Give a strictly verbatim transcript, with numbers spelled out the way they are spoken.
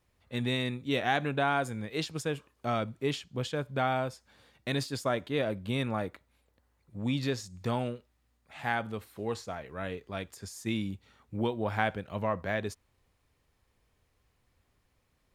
And then yeah, Abner dies, and then Ishbosheth, uh, Ishbosheth dies, and it's just like yeah, again, like we just don't have the foresight, right? Like to see what will happen of our baddest.